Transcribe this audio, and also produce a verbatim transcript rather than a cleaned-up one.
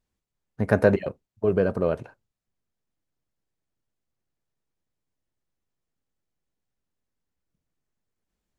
Me encantaría volver a probarla.